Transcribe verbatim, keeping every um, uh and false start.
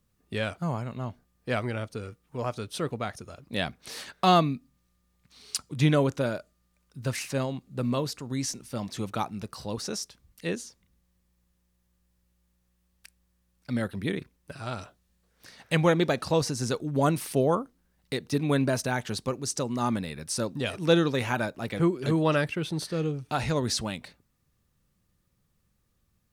Yeah. Oh, I don't know. Yeah, I'm gonna have to. We'll have to circle back to that. Yeah. Um, do you know what the the film, the most recent film to have gotten the closest is? American Beauty. Ah. And what I mean by closest is it won four. It didn't win Best Actress, but it was still nominated. So yeah. it literally had a like a who who a, won actress instead of uh, Hilary Swank.